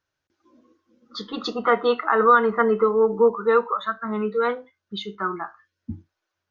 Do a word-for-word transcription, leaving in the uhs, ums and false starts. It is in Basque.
Txiki-txikitatik alboan izan ditugu guk geuk osatzen genituen pisu taulak.